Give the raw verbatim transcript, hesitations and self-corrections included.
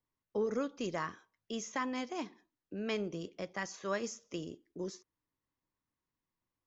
Urrutira, izan ere, mendi eta zuhaizti guztiak.